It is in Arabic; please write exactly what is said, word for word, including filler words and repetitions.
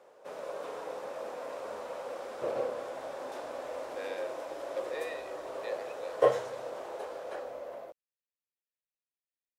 طب ايه ايه احلى